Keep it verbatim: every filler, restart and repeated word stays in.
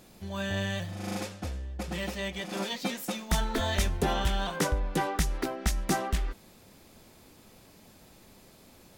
Mwe, niteke tuishi si wanaeba.